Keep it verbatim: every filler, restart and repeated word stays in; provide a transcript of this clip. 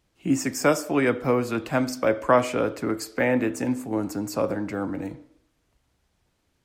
He successfully opposed attempts by Prussia to expand its influence in southern Germany.